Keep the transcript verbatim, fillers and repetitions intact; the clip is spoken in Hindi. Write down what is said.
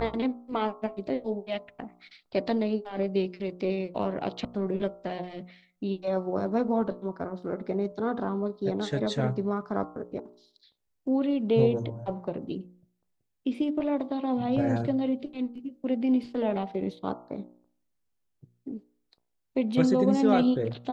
मैंने मारा भी था, वो रिएक्ट है, कहता नहीं सारे देख रहे थे और अच्छा थोड़ी लगता है, ये है वो है। भाई बहुत ड्रामा करा उस लड़के ने, इतना ड्रामा किया ना, अच्छा मेरा अच्छा। पूरा दिमाग खराब कर दिया। पूरी डेट ओ अब कर दी, इसी पे लड़ता रहा भाई, यार, उसके अंदर इतनी एनर्जी, पूरे दिन इससे लड़ा फिर इस बात पे। फिर जिन बस लोगों इतनी ने सी बात नहीं पे। करता